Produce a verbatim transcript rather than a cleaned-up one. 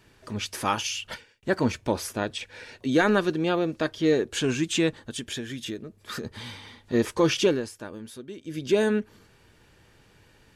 jakąś twarz, jakąś postać. Ja nawet miałem takie przeżycie, znaczy przeżycie, no, w kościele stałem sobie i widziałem